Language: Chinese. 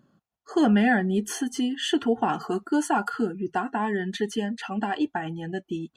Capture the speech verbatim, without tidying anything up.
赫梅尔尼茨基试图缓和哥萨克与鞑靼人之间长达一百年的敌